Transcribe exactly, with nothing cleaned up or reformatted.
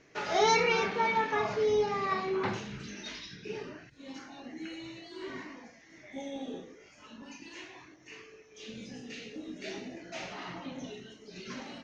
Ere pala kasihan.